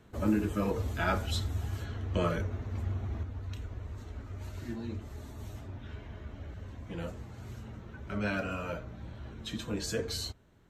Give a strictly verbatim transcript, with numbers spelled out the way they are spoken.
Underdeveloped abs, but pretty lean. You know, I'm at uh, two twenty-six.